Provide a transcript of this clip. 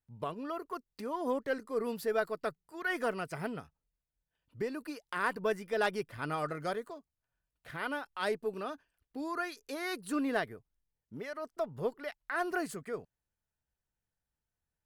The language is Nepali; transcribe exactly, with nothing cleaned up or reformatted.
बङ्गलोरको त्यो होटलको रुम सेवाको त कुरै गर्न चाहन्नँ। बेलुकी आठ बजीका लागि खाना अर्डर गरेको, खाना आइपुग्न पुरै एक जुनी लाग्यो। मेरो त भोकले आन्द्रै सुक्यो।